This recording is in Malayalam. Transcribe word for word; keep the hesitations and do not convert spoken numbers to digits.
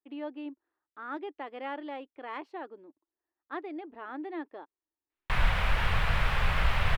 വീഡിയോ ഗെയിം ആകെ തകരാറിലായി ക്രാഷ് ആകുന്നു. അതെന്നെ ഭ്രാന്തനാക്കുക.